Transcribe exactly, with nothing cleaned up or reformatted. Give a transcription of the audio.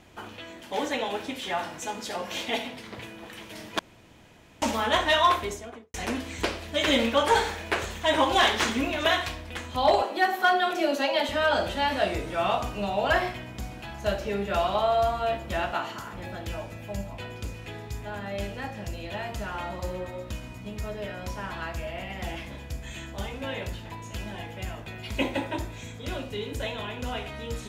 保證我會 keep 住有恒心做嘅。同埋咧喺 office 有條繩，你哋唔覺得係好危險嘅咩？好，一分鐘跳繩嘅 challenge 咧就完咗，我咧就跳咗有一百下，一分鐘瘋狂咁跳。但係 Natalie 咧就應該都有三十下嘅。我應該用長繩係 fail 嘅，如果用短繩我應該係堅持。